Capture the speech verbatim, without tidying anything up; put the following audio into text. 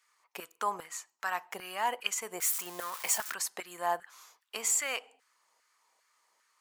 que tomes para crear ese destino, esa prosperidad, ese